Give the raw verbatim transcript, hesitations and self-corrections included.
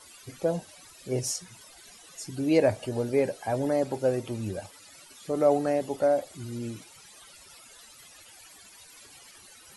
Esta es, si tuvieras que volver a una época de tu vida, solo a una época, y